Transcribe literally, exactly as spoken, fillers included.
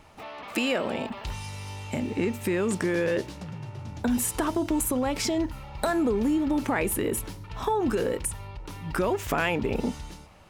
feeling, and it feels good. Unstoppable selection, unbelievable prices. HomeGoods. Go finding.